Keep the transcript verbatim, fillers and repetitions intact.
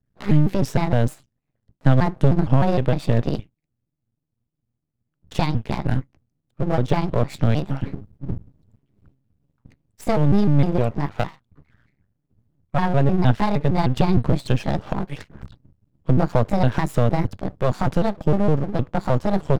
پنج درصد از تمدن‌های بشری جنگ کردن و با جنگ آشنایی دارن. سه و نیم میلیارد نفر و اولین نفر که در جنگ کشته شد هابیل بود. و به خاطر حسادت بود، به خاطر غرور بود، به خاطر خود